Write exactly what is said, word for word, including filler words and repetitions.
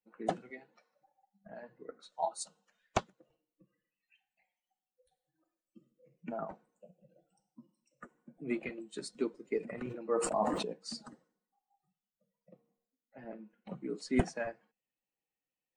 Increase it again. That works awesome. Now we can just duplicate any number of objects, and what you'll see is that